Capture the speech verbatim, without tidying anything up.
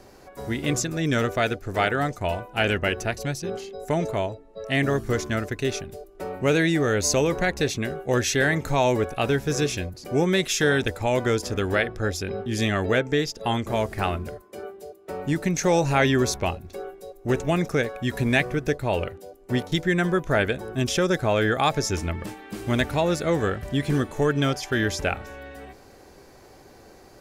We instantly notify the provider on call, either by text message, phone call, and or push notification. Whether you are a solo practitioner or sharing call with other physicians, we'll make sure the call goes to the right person using our web-based on-call calendar. You control how you respond. With one click, you connect with the caller. We keep your number private and show the caller your office's number. When the call is over, you can record notes for your staff.